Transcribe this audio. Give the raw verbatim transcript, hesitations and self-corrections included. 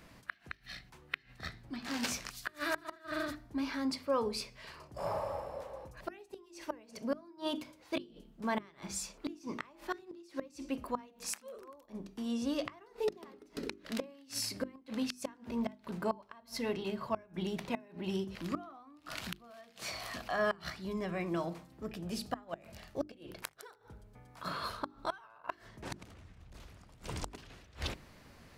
My hands. My hands froze. First thing is first, we'll need three bananas. Listen, I find this recipe quite simple and easy. I don't think that there is going to be something that could go absolutely horribly, terribly wrong, but uh, you never know. Look at this power. Look at it.